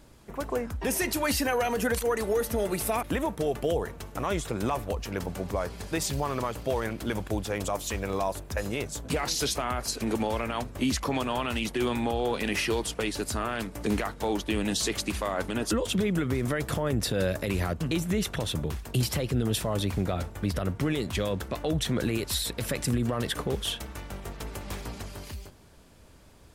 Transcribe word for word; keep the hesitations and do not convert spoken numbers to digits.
Quickly. The situation at Real Madrid is already worse than what we thought. Liverpool are boring, and I used to love watching Liverpool play. This is one of the most boring Liverpool teams I've seen in the last ten years. He has to start in Gamora now. He's coming on and he's doing more in a short space of time than Gakpo's doing in sixty-five minutes. Lots of people have been very kind to Eddie Howe. Mm. Is this possible? He's taken them as far as he can go. He's done a brilliant job, but ultimately it's effectively run its course.